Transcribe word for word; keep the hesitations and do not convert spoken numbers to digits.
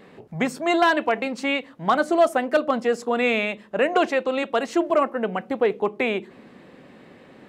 బిస్మిల్లాని పఠించి మనసులో సంకల్పం చేసుకొని రెండు చేతుల్ని పరిశుభ్రమైనటువంటి మట్టిపై కొట్టి